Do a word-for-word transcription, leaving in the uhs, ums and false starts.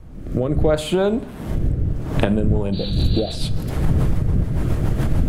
One question, and then we'll end it. Yes?